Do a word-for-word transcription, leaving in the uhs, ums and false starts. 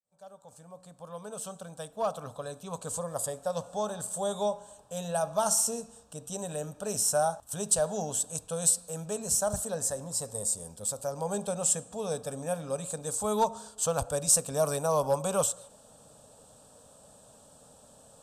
Caro confirmó que por lo menos son treinta y cuatro los colectivos que fueron afectados por el fuego en la base que tiene la empresa Flecha Bus, esto es en Vélez Sarsfield al seis mil setecientos. Hasta el momento no se pudo determinar el origen del fuego, son las pericias que le ha ordenado a bomberos